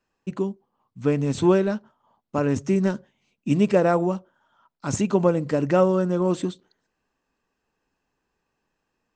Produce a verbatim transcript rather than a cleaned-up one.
Venezuela, Palestina y Nicaragua, así como el encargado de negocios